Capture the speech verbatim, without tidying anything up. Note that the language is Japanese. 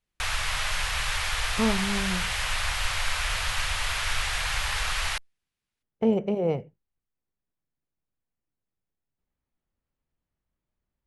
はいはい。ええ、ええ。